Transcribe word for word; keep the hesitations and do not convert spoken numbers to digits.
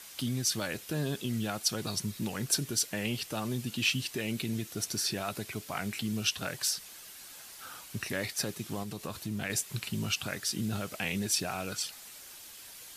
ging es weiter im Jahr zweitausendneunzehn, das eigentlich dann in die Geschichte eingehen wird, dass das Jahr der globalen Klimastreiks. Und gleichzeitig waren dort auch die meisten Klimastreiks innerhalb eines Jahres.